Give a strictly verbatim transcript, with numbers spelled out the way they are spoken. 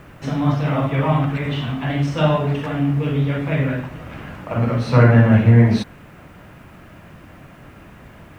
It's a monster of your own creation, and if so, which one will be your favorite? I'm, I'm sorry, man, my hearing's